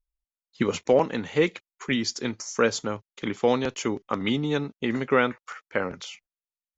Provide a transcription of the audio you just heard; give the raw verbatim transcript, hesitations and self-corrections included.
He was born in Hague Priest in Fresno, California to Armenian immigrant parents.